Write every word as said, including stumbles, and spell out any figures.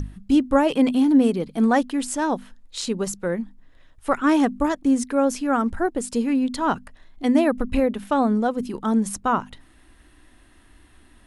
"Be bright and animated and like yourself," she whispered, "for I have brought these girls here on purpose to hear you talk, and they are prepared to fall in love with you on the spot."